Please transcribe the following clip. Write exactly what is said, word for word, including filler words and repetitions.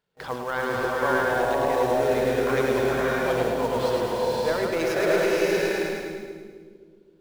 Come around the front and get a really good angle on your focus. Very basic.